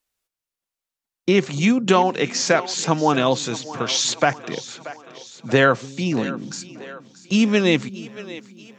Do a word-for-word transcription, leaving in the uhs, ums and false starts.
If you don't accept someone else's perspective, their feelings, even if